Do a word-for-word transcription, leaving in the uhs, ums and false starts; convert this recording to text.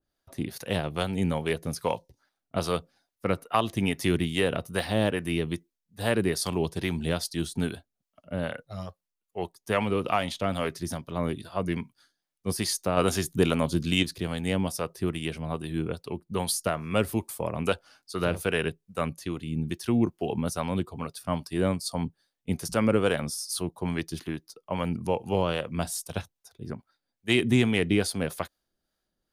även inom vetenskap. Alltså, för att allting är teorier, att det här är det, vi, det, här är det som låter rimligast just nu. Eh, ja. Och det, ja, men då, Einstein har ju till exempel, han hade ju de sista, den sista delen av sitt liv skrev han ner en massa teorier som han hade i huvudet, och de stämmer fortfarande. Så därför är det den teorin vi tror på. Men sen om det kommer något i framtiden som inte stämmer överens, så kommer vi till slut, ja men vad, vad är mest rätt liksom? Det, det är mer det som är faktiskt.